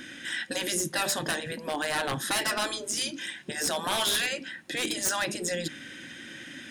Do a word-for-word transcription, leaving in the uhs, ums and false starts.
Les visiteurs sont arrivés de Montréal en fin d'avant-midi, ils ont mangé, puis ils ont été dirigés